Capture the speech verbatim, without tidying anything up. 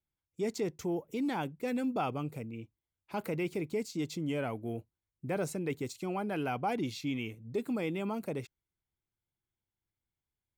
Ya ce, to ina ganin babanka ne. Haka dai kyarkeci ya cinye rago. Darasin da ke cikin wannan labari shine duk mai neman ka da